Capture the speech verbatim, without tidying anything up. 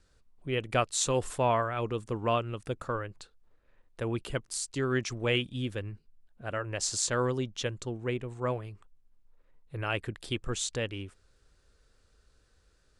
We had got so far out of the run of the current that we kept steerage way even at our necessarily gentle rate of rowing, and I could keep her steady.